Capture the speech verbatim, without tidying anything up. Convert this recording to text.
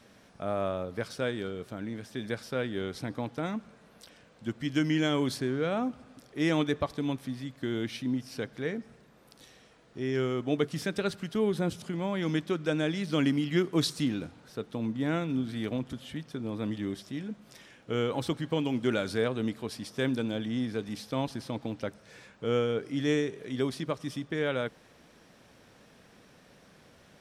à Versailles, enfin, l'université de Versailles-Saint-Quentin, depuis deux mille un au C E A et en département de physique-chimie de Saclay, et euh, bon, bah, qui s'intéresse plutôt aux instruments et aux méthodes d'analyse dans les milieux hostiles. Ça tombe bien, nous irons tout de suite dans un milieu hostile, euh, en s'occupant donc de lasers, de microsystèmes, d'analyse à distance et sans contact. Euh, il, est, il a aussi participé à la